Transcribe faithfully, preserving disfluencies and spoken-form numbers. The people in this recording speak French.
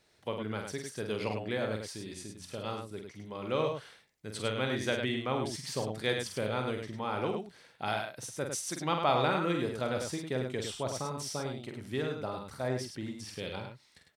problématique, c'était de jongler avec ces, ces différences de climat-là. Naturellement, les habillements aussi qui sont très différents d'un climat à l'autre. Euh, statistiquement parlant, là, il a traversé quelques soixante-cinq villes dans treize pays différents.